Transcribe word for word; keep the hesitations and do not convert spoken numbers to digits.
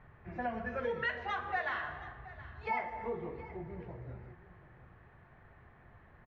Vous-même forfait là. Yes.